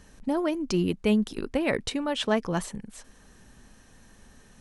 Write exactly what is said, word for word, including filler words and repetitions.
No, indeed, thank you. They are too much like lessons.